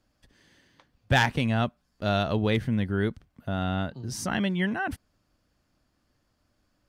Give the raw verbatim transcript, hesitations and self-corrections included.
backing up uh, away from the group. Uh, mm. Simon, you're not